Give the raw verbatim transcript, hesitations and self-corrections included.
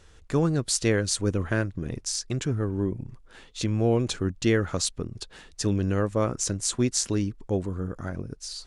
Going upstairs with her handmaids into her room, she mourned her dear husband till Minerva sent sweet sleep over her eyelids.